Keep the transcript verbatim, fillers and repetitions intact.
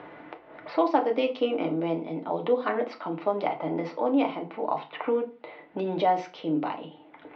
So Saturday came and went, and although hundreds confirmed their attendance, only a handful of true ninjas came by.